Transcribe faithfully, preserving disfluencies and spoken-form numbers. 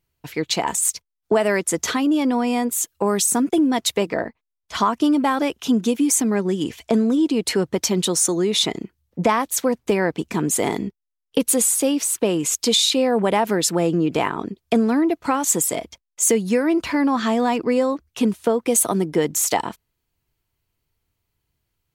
off your chest. Whether it's a tiny annoyance or something much bigger, talking about it can give you some relief and lead you to a potential solution. That's where therapy comes in. It's a safe space to share whatever's weighing you down and learn to process it so your internal highlight reel can focus on the good stuff.